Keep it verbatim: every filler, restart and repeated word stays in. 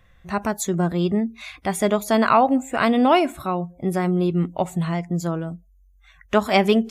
Papa zu überreden, dass er doch seine Augen für eine neue Frau in seinem Leben offen halten solle. Doch er winkt